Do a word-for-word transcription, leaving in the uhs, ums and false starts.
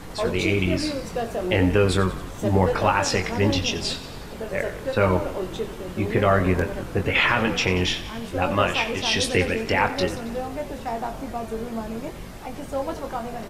or the eighties, and those are more classic vintages there. So you could argue that, that they haven't changed that much. It's just they've adapted. Thank you so much for coming.